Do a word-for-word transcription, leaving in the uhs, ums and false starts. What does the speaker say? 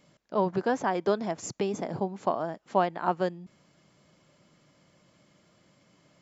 oh because I don't have space at home for a for an oven